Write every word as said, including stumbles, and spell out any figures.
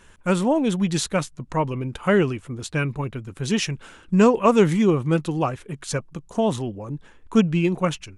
As long as we discussed the problem entirely from the standpoint of the physician, no other view of mental life, except the causal one, could be in question.